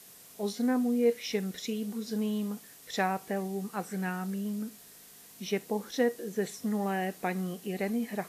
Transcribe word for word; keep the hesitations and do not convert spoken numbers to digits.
oznamuje všem příbuzným, přátelům a známým, že pohřeb zesnulé paní Ireny Hrachové